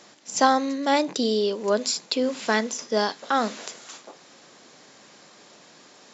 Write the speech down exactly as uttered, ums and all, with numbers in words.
Samantha wants to find the aunt.